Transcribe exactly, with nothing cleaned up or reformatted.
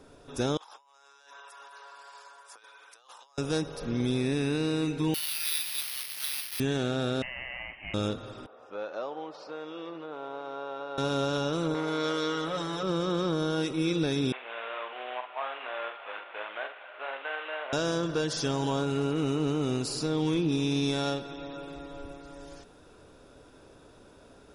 فاتخذت من دونها فأرسلنا إليها روحنا فتمثل لها بشرا سويا